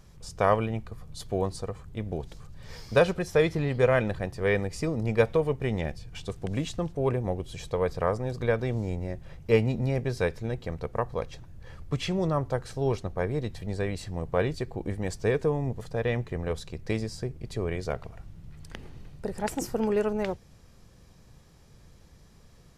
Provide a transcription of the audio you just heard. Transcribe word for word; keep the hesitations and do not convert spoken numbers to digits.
ставленников, спонсоров и ботов. Даже представители либеральных антивоенных сил не готовы принять, что в публичном поле могут существовать разные взгляды и мнения, и они не обязательно кем-то проплачены. Почему нам так сложно поверить в независимую политику, и вместо этого мы повторяем кремлевские тезисы и теории заговора? Прекрасно сформулированный вопрос.